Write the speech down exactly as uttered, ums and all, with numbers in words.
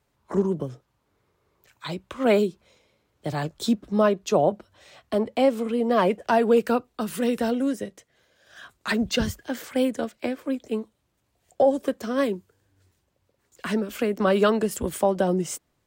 ruble. I pray that I'll keep my job, and every night I wake up afraid I'll lose it. I'm just afraid of everything all the time. I'm afraid my youngest will fall down the stairs.